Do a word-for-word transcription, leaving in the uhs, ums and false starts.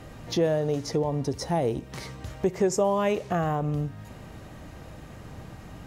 journey to undertake, because I am